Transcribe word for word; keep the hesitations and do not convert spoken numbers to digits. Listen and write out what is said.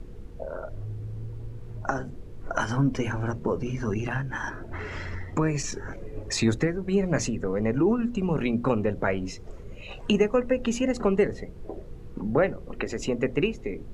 ¿A, a dónde habrá podido ir Ana? Pues, si usted hubiera nacido en el último rincón del país y de golpe quisiera esconderse, bueno, porque se siente triste,